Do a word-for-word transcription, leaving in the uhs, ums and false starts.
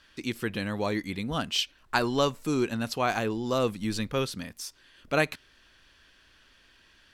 to eat for dinner while you're eating lunch. I love food, and that's why I love using Postmates. But I